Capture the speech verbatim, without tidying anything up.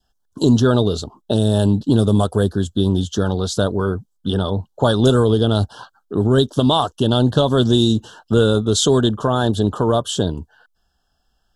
in journalism. And, you know, the muckrakers being these journalists that were, you know, quite literally going to rake the muck and uncover the, the, the sordid crimes and corruption.